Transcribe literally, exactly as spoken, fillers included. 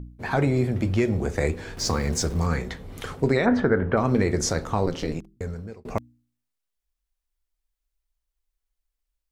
How do you even begin with a science of mind? Well, the answer that had dominated psychology in the middle part